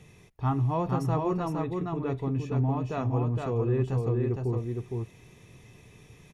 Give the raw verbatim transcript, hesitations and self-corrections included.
تنها تصور نمایید که کودکان شما در حال مشاهده تصاویر پرت